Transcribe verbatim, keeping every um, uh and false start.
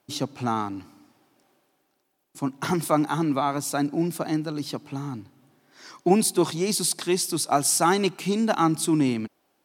Plan. Von Anfang an war es sein unveränderlicher Plan, uns durch Jesus Christus als seine Kinder anzunehmen